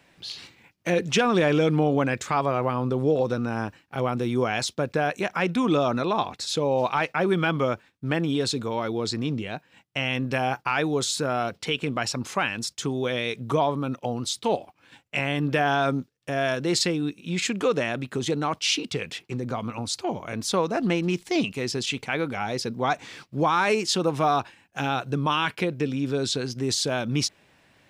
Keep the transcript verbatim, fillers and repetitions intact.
Uh, generally, I learn more when I travel around the world than uh, around the U S, but uh, yeah, I do learn a lot. So I, I remember many years ago, I was in India, and uh, I was uh, taken by some friends to a government-owned store. And um, uh, they say, you should go there because you're not cheated in the government-owned store. And so that made me think, as a Chicago guy, I said, why, why sort of uh, uh, the market delivers us this uh, mis-